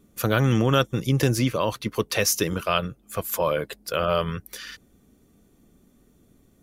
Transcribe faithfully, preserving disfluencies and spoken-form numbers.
vergangenen Monaten intensiv auch die Proteste im Iran verfolgt. Ähm,